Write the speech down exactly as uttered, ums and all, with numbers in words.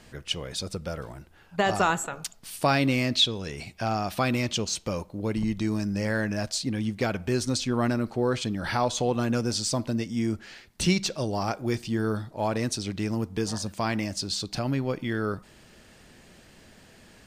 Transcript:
of choice. That's a better one. That's uh, awesome. Financially, uh, Financial Spoke. What are you doing there? And that's, you know, you've got a business you're running, of course, and your household. And I know this is something that you teach a lot with your audiences or dealing with business yeah. and finances. So tell me what you're.